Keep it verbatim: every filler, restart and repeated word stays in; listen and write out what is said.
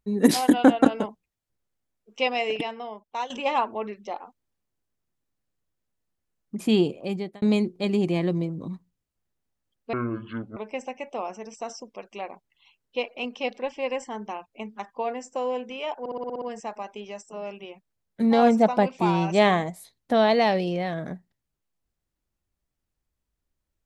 No, no, no, no, no. Que me digan, no, tal día va a morir ya. Sí, eh, yo también elegiría lo mismo. Creo que esta que te voy a hacer está súper clara. ¿Qué, en qué prefieres andar? ¿En tacones todo el día o en zapatillas todo el día? No, No, en eso está muy fácil. zapatillas, toda la vida.